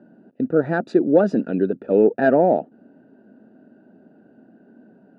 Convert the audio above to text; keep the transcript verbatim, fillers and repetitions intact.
And perhaps it wasn't under the pillow at all.